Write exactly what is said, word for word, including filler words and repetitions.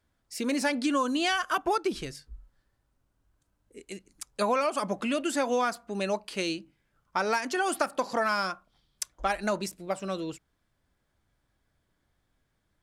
Σημαίνει σαν κοινωνία απότυχες. Εγώ λέω, αποκλείω τους εγώ, ας πούμε, οκ, okay, αλλά δεν λέω ταυτόχρονα να πεις που πάσουν να τους.